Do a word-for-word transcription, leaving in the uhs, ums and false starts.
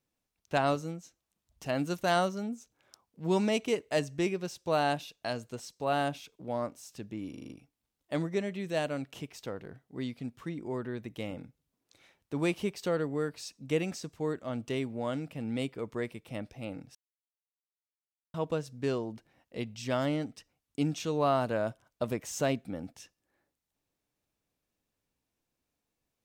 thousands, tens of thousands, we'll make it as big of a splash as the splash wants to be. And we're going to do that on Kickstarter, where you can pre-order the game. The way Kickstarter works, getting support on day one can make or break a campaign. Help us build a giant enchilada of excitement